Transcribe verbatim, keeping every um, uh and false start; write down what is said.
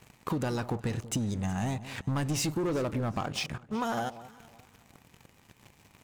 dalla copertina, eh, ma di sicuro dalla prima pagina. Ma